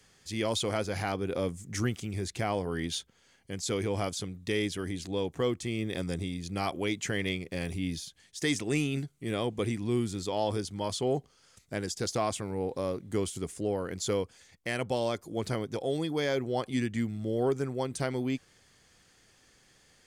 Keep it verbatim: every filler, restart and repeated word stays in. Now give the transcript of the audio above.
He also has a habit of drinking his calories. And so he'll have some days where he's low protein and then he's not weight training and he's stays lean, you know, but he loses all his muscle and his testosterone will, uh, goes through the floor. And so anabolic one time, the only way I'd want you to do more than one time a week